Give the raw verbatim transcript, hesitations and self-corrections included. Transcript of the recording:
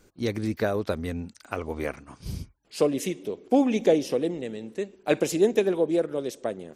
y ha criticado también al Gobierno. Solicito pública y solemnemente al presidente del Gobierno de España